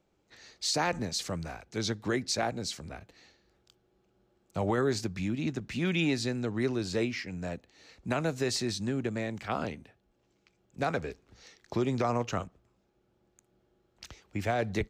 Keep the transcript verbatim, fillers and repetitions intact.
Sadness from that. There's a great sadness from that. Now, where is the beauty? The beauty is in the realization that none of this is new to mankind. None of it, including Donald Trump. We've had